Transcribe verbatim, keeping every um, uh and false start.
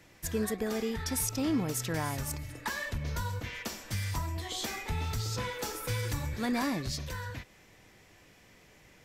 Skin's ability to stay moisturized. Laneige.